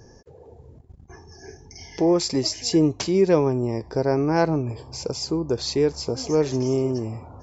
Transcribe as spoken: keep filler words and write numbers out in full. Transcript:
после стентирования коронарных сосудов сердца осложнения